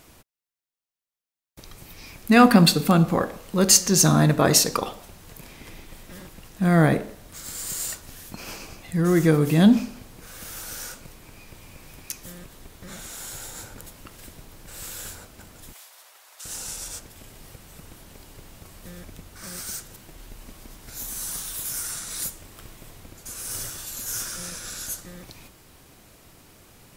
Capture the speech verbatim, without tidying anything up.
Now comes the fun part. Let's design a bicycle. All right. Here we go again.